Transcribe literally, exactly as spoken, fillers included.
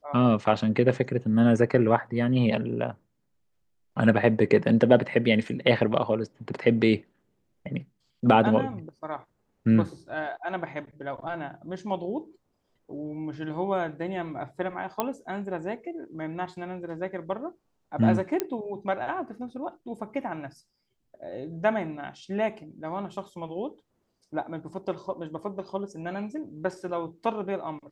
اه. اه فعشان كده فكرة ان انا اذاكر لوحدي يعني هي ال... انا بحب كده. انت بقى بتحب يعني في الاخر بقى خالص انت بتحب ايه يعني بعد ما انا قلت؟ بصراحه، امم. بص، آه انا بحب لو انا مش مضغوط ومش اللي هو الدنيا مقفله معايا خالص، انزل اذاكر. ما يمنعش ان انا انزل اذاكر بره، ابقى امم. ذاكرت واتمرقعت في نفس الوقت وفكيت عن نفسي. آه، ده ما يمنعش. لكن لو انا شخص مضغوط، لا، مش بفضل خ... مش بفضل خالص ان انا انزل، بس لو اضطر بيا الامر